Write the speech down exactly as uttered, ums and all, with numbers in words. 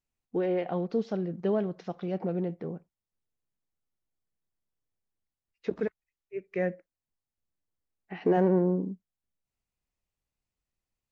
و- او توصل للدول واتفاقيات ما بين الدول. شكرا لك بجد. احنا